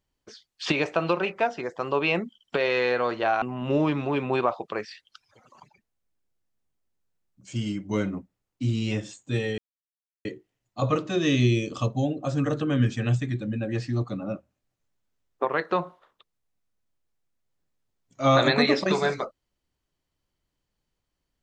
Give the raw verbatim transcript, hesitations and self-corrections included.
sigue estando rica, sigue estando bien, pero ya muy, muy, muy bajo precio. Sí, bueno. Y este, aparte de Japón, hace un rato me mencionaste que también había sido Canadá. ¿Correcto? ¿A, a También ahí cuántos estuve en... países?